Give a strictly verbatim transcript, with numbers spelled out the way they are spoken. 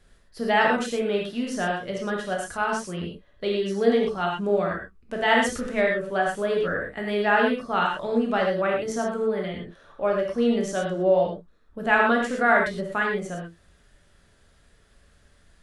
So that which they make use of is much less costly. They use linen cloth more, but that is prepared with less labor, and they value cloth only by the whiteness of the linen, or the cleanness of the wool, without much regard to the fineness of it.